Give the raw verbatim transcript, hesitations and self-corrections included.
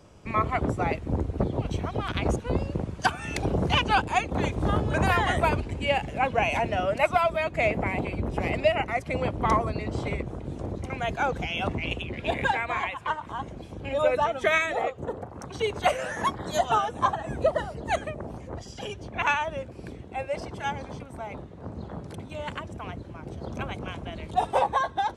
My heart was like, you want to try my ice cream? That's your ice cream. But then I was like, yeah, I'm right, I know. And that's why I was like, okay, fine, here, you can try it. And then her ice cream went falling and shit. I'm like, okay, okay, here, here, try my ice cream. And so she tried it. She tried it. She tried it. And then she tried it and she was like, yeah, I just don't like the matcha. I like mine better.